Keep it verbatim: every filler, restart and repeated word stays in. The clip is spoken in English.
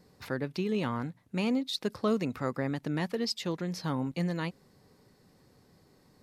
Ferd of DeLeon managed the clothing program at the Methodist Children's Home in the nineteen